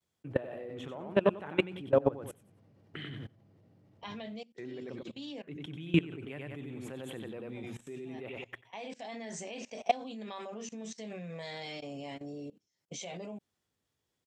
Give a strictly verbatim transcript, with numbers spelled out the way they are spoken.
ده مش العمده اللي هو بتاع مكي دوت احمد مكي الكبير الكبير بجد. المسلسل ده بيفصلني ضحك. عارف انا زعلت قوي ان ما عملوش موسم، يعني مش هيعملوا